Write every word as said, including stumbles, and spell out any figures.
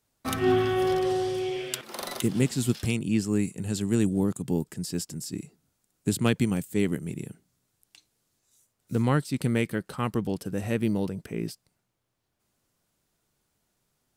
It mixes with paint easily and has a really workable consistency. This might be my favorite medium. The marks you can make are comparable to the heavy molding paste.